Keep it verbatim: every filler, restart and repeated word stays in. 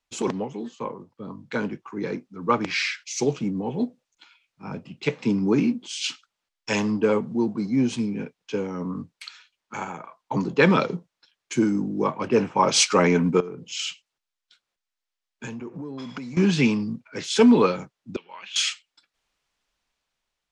sort of models. I'm um, going to create the rubbish sorting model, uh, detecting weeds, and uh, we'll be using it um, uh, on the demo to uh, identify Australian birds. And we'll be using a similar device